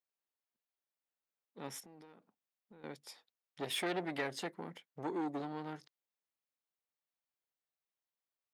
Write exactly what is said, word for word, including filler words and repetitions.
Aslında evet. Ya, şöyle bir gerçek var. Bu uygulamalar